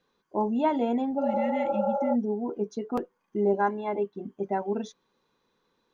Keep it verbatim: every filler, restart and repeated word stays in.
Ogia lehenengo erara egiten dugu etxeko legamiarekin, eta agur esaten.